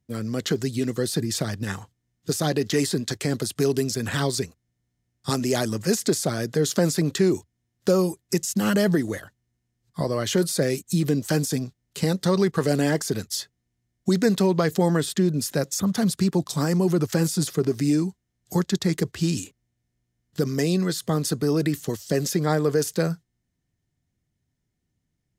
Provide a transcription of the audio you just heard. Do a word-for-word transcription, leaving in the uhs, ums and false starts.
on much of the university side now, the side adjacent to campus buildings and housing. On the Isla Vista side, there's fencing too, though it's not everywhere. Although I should say, even fencing can't totally prevent accidents. We've been told by former students that sometimes people climb over the fences for the view or to take a pee. The main responsibility for fencing Isla Vista?